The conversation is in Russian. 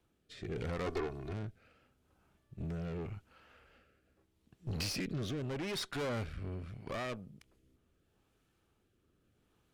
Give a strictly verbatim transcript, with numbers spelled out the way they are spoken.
аэродром, да. Действительно, зона риска, а